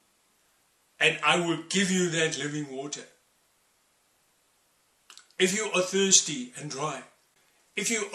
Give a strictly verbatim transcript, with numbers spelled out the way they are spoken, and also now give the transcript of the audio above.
and I will give you that living water. If you are thirsty and dry, if you